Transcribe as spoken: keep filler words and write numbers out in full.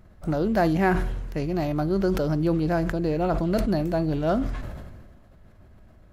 nữ chúng ta gì ha, thì cái này mà cứ tưởng tượng hình dung vậy thôi, cái điều đó là con nít này chúng ta người lớn.